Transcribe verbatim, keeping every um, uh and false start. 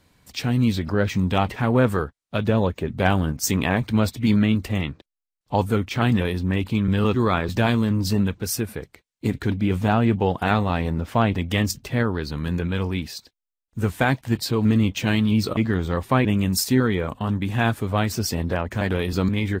Chinese aggression. However, a delicate balancing act must be maintained. Although China is making militarized islands in the Pacific, it could be a valuable ally in the fight against terrorism in the Middle East. The fact that so many Chinese Uyghurs are fighting in Syria on behalf of ISIS and Al-Qaeda is a major